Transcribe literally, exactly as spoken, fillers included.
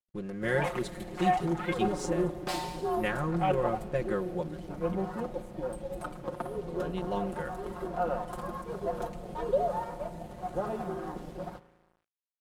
When the marriage was completed, the king said, "Now you're a beggar woman. Or any longer."